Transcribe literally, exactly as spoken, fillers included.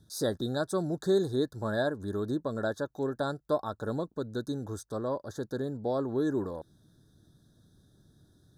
सेटिंगाचो मुखेल हेत म्हळ्यार विरोधी पंगडाच्या कोर्टांत तो आक्रमक पद्दतीन घुसतलो अशे तरेन बॉल वयर उडोवप.